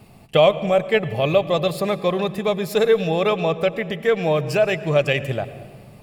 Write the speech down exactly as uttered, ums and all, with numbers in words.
Stock market ଭଲ ପ୍ରଦର୍ଶନ କରୁନଥିବା ବିଷୟରେ ମୋର ମତଟି ଟିକେ ମଜାରେ କୁହାଯାଇଥିଲା।